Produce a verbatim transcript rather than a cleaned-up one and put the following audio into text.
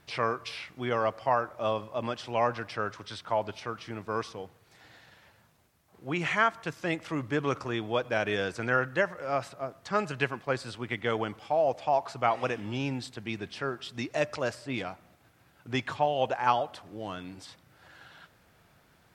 church. We are a part of a much larger church, which is called the Church Universal. We have to think through biblically what that is. And there are diff- uh, uh, tons of different places we could go when Paul talks about what it means to be the church, the ecclesia, the called out ones.